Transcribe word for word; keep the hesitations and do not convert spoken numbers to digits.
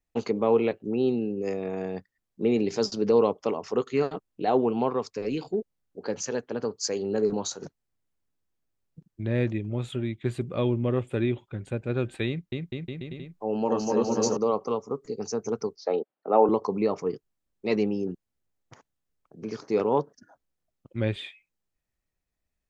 ممكن بقى اقول لك مين آه، مين اللي فاز بدوري ابطال افريقيا لاول مره في تاريخه، وكان سنه تلاتة وتسعين، نادي مصري. نادي مصري كسب اول مره في تاريخه كان سنه تلاتة وتسعين. اول مره في تاريخه يكسب دوري ابطال افريقيا كان سنه تلاتة وتسعين، كان اول لقب ليه افريقيا. نادي مين؟ اديك اختيارات. ماشي.